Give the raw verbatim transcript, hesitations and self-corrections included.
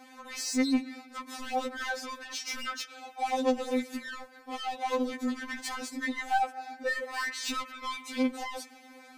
We see the progress of this church all the way through, all the way through the New Testament. You have the right shepherd on tables.